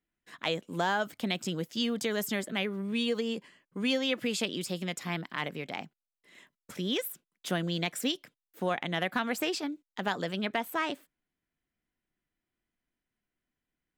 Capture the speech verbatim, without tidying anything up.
I love connecting with you, dear listeners, and I really, really appreciate you taking the time out of your day. Please join me next week for another conversation about living your best life.